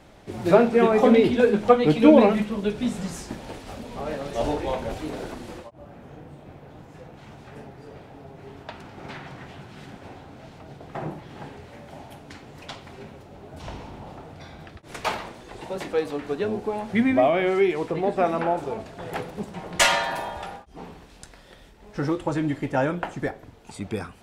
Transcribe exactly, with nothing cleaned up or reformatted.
vingt et un le, premier kilo, le premier le kilomètre tour, hein. du Tour de piste dix. Ah ouais, ouais, bravo. C'est pas aller sur le podium ou quoi? Oui, oui, oui. Bah oui, oui, oui, on te monte à l'amende. Jojo, troisième du critérium, super. Super.